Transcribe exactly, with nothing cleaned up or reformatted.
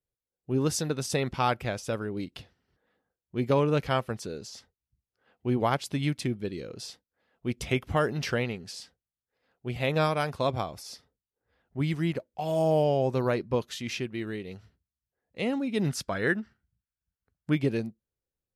We listen to the same podcasts every week. We go to the conferences. We watch the YouTube videos. We take part in trainings. We hang out on Clubhouse. We read all the right books you should be reading. And we get inspired. We get in,